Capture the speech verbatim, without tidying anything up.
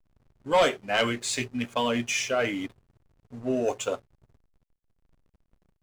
Right now it signified shade, water.